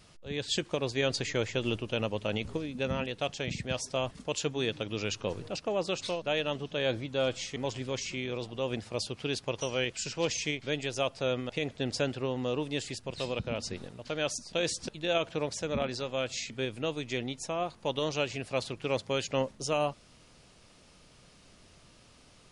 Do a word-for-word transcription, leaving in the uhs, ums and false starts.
Jest szybko rozwijające się osiedle tutaj na Botaniku i generalnie ta część miasta potrzebuje tak dużej szkoły. Ta szkoła zresztą daje nam tutaj, jak widać, możliwości rozbudowy infrastruktury sportowej. W przyszłości będzie zatem pięknym centrum również i sportowo-rekreacyjnym. Natomiast to jest idea, którą chcemy realizować, by w nowych dzielnicach podążać infrastrukturą społeczną za